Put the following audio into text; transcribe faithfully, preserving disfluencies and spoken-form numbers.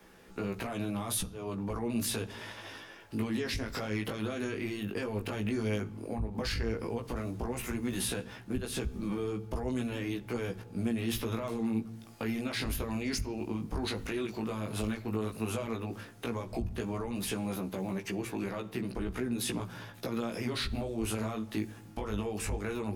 trajne nasade od borovnice do lješnjaka i tako dalje i evo taj dio je ono baš je otvoren prostor i vidi se, vide se promjene i to je meni isto drago i našem stanovništvu pruža priliku da za neku dodatnu zaradu treba kupiti te borovnice ili ne znam tamo neke usluge raditi tim poljoprivrednicima, tako da još mogu zaraditi pored ovog svog redovnog